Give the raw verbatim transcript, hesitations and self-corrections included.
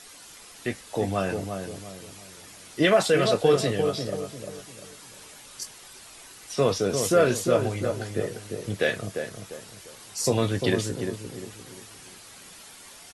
結構前の。いました、いました、高知にいました。そうです、スアレスはもういなくて、みたいな。その時期です。